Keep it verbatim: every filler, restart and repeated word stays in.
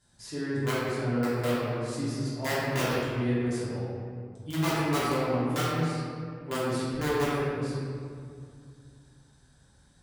Series representative government ceases altogether to be admissible, even for his own unfitness or the superior fitness